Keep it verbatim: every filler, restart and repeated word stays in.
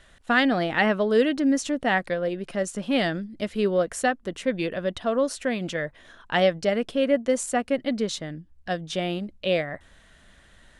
Finally, I have alluded to Mister Thackerley because to him, if he will accept the tribute of a total stranger, I have dedicated this second edition of Jane Eyre.